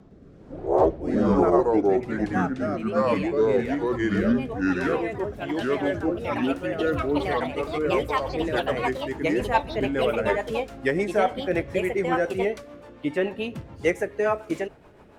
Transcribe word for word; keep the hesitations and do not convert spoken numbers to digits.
यहीं से आपकी कनेक्टिविटी हो जाती है किचन की। देख सकते हो आप किचन